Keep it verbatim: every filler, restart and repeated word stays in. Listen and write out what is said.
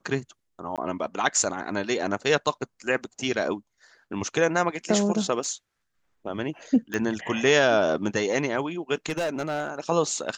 كرهته. انا انا بالعكس، انا انا ليه انا فيا طاقه لعب كتيره قوي. المشكله انها ما جاتليش اه. فرصه بس. فاهماني؟ لان الكليه مضايقاني قوي، وغير كده ان انا خلاص